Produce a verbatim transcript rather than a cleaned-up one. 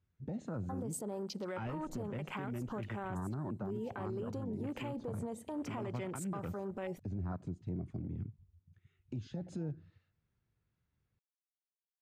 besser sind listening to the Reporting Accounts podcast. We are leading U K business intelligence, offering both. Ist ein Herzensthema von mir. Ich schätze